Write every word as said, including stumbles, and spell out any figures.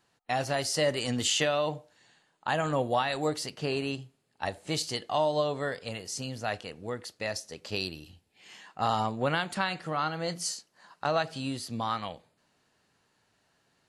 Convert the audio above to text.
As I said in the show, I don't know why it works at Katy. I've fished it all over, and it seems like it works best at Katy. Um, when I'm tying chironomids, I like to use mono.